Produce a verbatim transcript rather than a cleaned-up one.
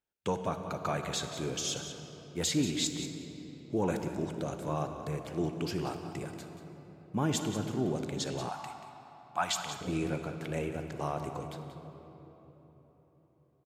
Topakka kaikessa työssä ja siisti. Huolehti puhtaat vaatteet, luuttusi lattiat. Maistuvat ruuatkin se laati. Paistoi piirakat, leivät, laatikot.